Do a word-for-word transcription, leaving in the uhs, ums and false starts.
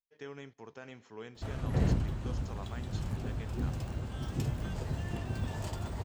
té una important influència en els escriptors alemanys d'aquest camp.